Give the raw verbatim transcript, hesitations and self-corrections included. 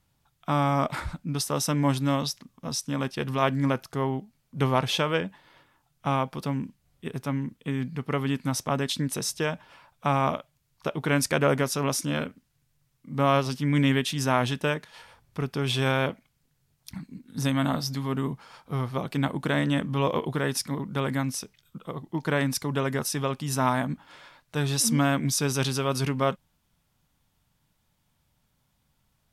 a dostal jsem možnost vlastně letět vládní letkou do Varšavy a potom je tam i doprovodit na zpáteční cestě a ta ukrajinská delegace vlastně byla zatím můj největší zážitek, protože zejména z důvodu války na Ukrajině bylo o ukrajinskou delegaci, o ukrajinskou delegaci velký zájem, takže jsme museli zařizovat zhruba